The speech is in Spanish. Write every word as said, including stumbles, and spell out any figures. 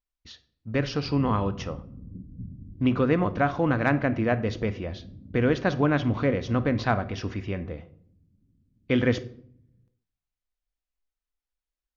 Versos uno a ocho. Nicodemo trajo una gran cantidad de especias, pero estas buenas mujeres no pensaba que suficiente. El